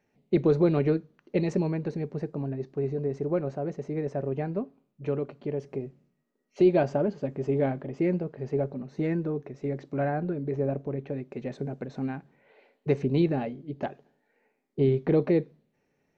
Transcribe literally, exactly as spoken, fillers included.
Y pues bueno, yo en ese momento sí me puse como en la disposición de decir, bueno, ¿sabes? Se sigue desarrollando. Yo lo que quiero es que siga, ¿sabes? O sea, que siga creciendo, que se siga conociendo, que siga explorando, en vez de dar por hecho de que ya es una persona definida y, y tal. Y creo que